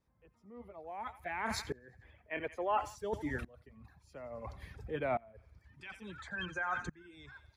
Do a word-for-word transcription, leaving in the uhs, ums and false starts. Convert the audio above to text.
it's moving a lot faster and it's a lot silkier looking. So it uh, definitely turns out to be